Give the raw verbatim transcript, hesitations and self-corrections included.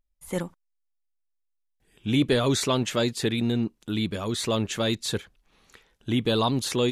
ゼロ Liebe Auslandschweizerinnen, liebe Auslandschweizer, liebe Landsleute,